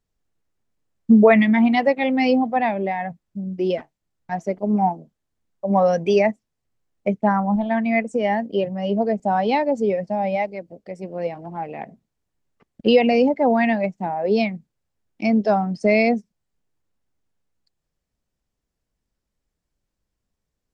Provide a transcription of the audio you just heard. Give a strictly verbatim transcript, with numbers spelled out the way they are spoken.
Bueno, imagínate que él me dijo para hablar un día, hace como, como dos días, estábamos en la universidad y él me dijo que estaba allá, que si yo estaba allá, que, que si podíamos hablar. Y yo le dije que bueno, que estaba bien. Entonces,